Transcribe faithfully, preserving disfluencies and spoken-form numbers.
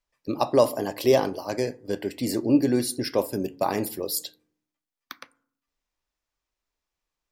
Im Ablauf einer Kläranlage wird durch diese ungelösten Stoffe mit beeinflusst.